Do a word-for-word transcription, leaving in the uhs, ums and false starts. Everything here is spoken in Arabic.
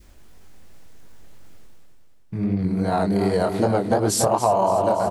مم، يعني افلام اجنبي الصراحه لا.